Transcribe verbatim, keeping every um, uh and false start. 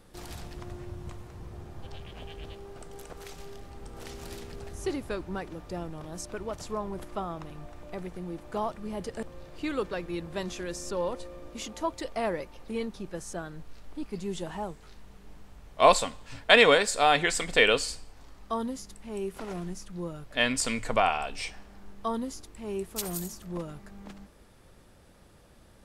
City folk might look down on us, but what's wrong with farming? Everything we've got, we had to... You look like the adventurous sort. You should talk to Eric, the innkeeper's son. He could use your help. Awesome. Anyways, uh, here's some potatoes. Honest pay for honest work. And some cabbage. Honest pay for honest work.